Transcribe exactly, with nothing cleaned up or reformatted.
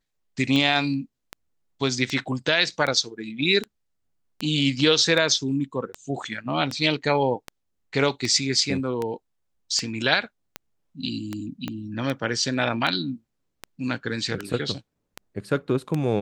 tenían pues dificultades para sobrevivir y Dios era su único refugio, ¿no? Al fin y al cabo, creo que sigue siendo similar y, y no me parece nada mal una creencia Exacto. religiosa. Exacto, es como